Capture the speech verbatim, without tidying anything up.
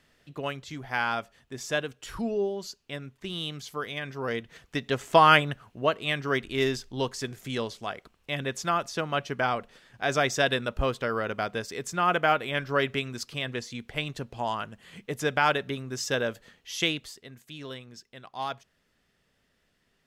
going to have this set of tools and themes for Android that define what Android is, looks, and feels like. And it's not so much about, as I said in the post I wrote about this, it's not about Android being this canvas you paint upon. It's about it being this set of shapes and feelings and objects